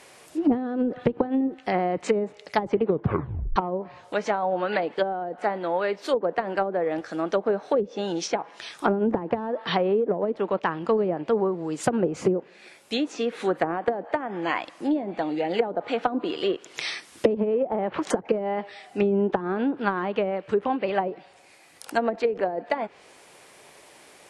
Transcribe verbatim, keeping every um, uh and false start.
嗯，悲觀誒，即係介紹呢個好。我想我們每個在挪威做過蛋糕的人，可能都會會心一笑。我諗大家喺挪威做過蛋糕嘅人都會會心微笑。比起複雜的蛋奶、麵等原料的配方比例，比起誒複雜嘅麵蛋奶嘅配方比例，那麼這個蛋